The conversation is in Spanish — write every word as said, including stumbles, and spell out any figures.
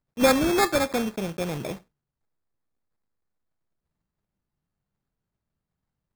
Lo mismo pero con diferente nombre.